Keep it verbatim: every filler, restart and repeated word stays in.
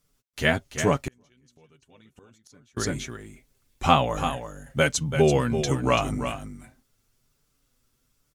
Cat, Cat truck engines for the twenty-first century. century. Power, Power that's, that's born, born to run. To run.